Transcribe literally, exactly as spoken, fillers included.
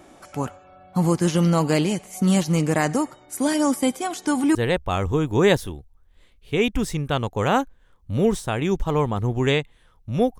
пор. Вот уже много лет снежный городок славился тем, что в люб... পাৰ হৈ গৈ আছো, সেইটো চিন্তা নকৰা মোৰ চাৰিওফালৰ মানুহবোৰে মোক